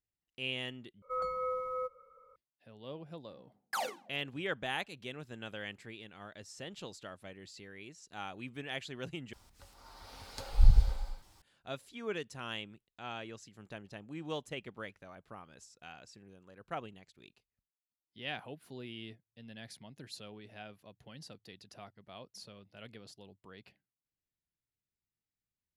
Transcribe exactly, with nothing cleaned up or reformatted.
And hello, hello. And we are back again with another entry in our Essential Starfighter series. Uh, we've been actually really enjoying a few at a time. Uh, you'll see from time to time. We will take a break, though, I promise, uh, sooner than later, probably next week. Yeah, hopefully in the next month or so we have a points update to talk about, so that'll give us a little break.